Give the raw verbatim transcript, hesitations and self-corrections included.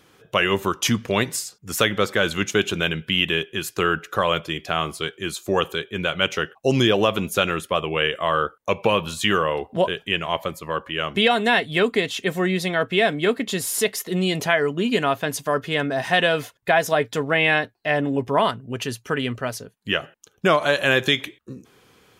by over two points. The second best guy is Vucevic, and then Embiid is third. Karl Anthony Towns is fourth in that metric. Only eleven centers, by the way, are above zero well, in offensive R P M. Beyond that, Jokic, if we're using R P M, Jokic is sixth in the entire league in offensive R P M, ahead of guys like Durant and LeBron, which is pretty impressive. Yeah. No, and I think